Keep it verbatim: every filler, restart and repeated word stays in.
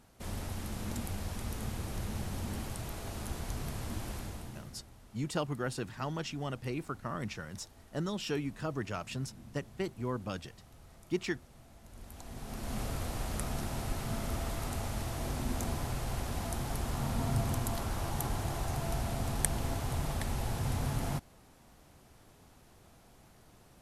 You tell Progressive how much you want to pay for car insurance, and they'll show you coverage options that fit your budget. Get your